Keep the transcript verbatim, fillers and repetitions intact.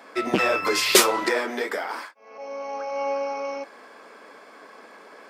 It never shown, damn nigga.